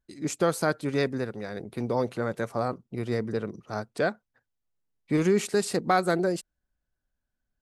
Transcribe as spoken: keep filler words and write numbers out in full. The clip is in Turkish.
üç dört saat yürüyebilirim yani. Günde on kilometre falan yürüyebilirim rahatça. Yürüyüşle şey bazen de